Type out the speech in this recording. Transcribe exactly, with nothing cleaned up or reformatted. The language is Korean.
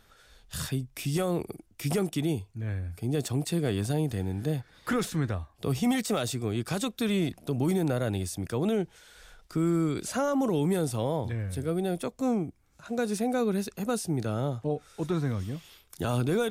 하, 이 귀경 귀경길이 네. 굉장히 정체가 예상이 되는데 그렇습니다. 또 힘 잃지 마시고 이 가족들이 또 모이는 날 아니겠습니까? 오늘 그 상암으로 오면서 네. 제가 그냥 조금 한 가지 생각을 해, 해봤습니다. 어 어떤 생각이요? 야, 내가